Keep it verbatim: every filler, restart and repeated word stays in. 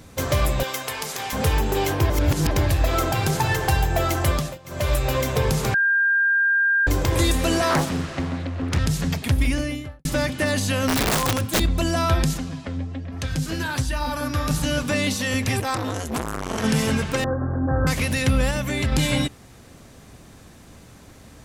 I can do everything.